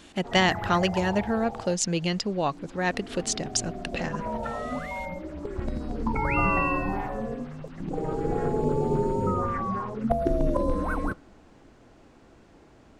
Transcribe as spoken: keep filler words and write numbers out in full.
At that, Polly gathered her up close and began to walk with rapid footsteps up the path.